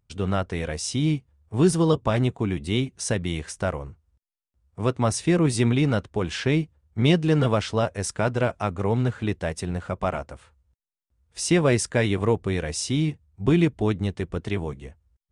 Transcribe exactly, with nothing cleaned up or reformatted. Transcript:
между НАТО и Россией вызвало панику людей с обеих сторон. В атмосферу Земли над Польшей медленно вошла эскадра огромных летательных аппаратов. Все войска Европы и России были подняты по тревоге.